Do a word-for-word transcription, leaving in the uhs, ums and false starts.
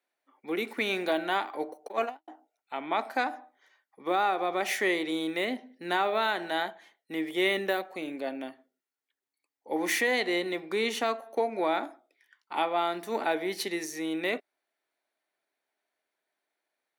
burikwingana okukora amaka baaba bashwereine n'abaana nibyenda kwingana. Obushwere nibwija kukorwa abantu abaikiriziine